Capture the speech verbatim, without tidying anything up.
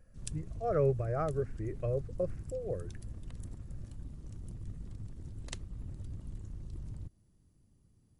The Autobiography of a Ford.